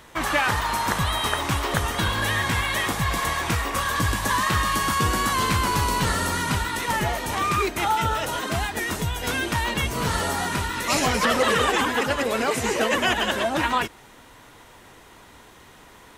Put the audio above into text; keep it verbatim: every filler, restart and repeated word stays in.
I want to jump over because everyone else is jumping up and down.